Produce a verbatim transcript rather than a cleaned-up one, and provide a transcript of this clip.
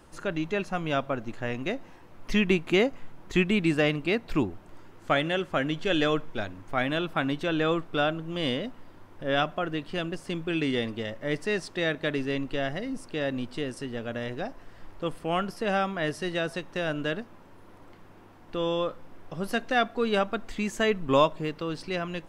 इसका डिटेल्स हम यहाँ पर दिखाएंगे थ्री डी के थ्री डी डिज़ाइन के through. Final furniture layout plan, final furniture layout plan में यहाँ पर देखिए हमने सिंपल डिज़ाइन किया है। ऐसे स्टेयर का डिज़ाइन क्या है, इसके नीचे ऐसे जगह रहेगा, तो फ्रंट से हम ऐसे जा सकते हैं अंदर। तो हो सकता है आपको यहाँ पर थ्री साइड ब्लॉक है, तो इसलिए हमने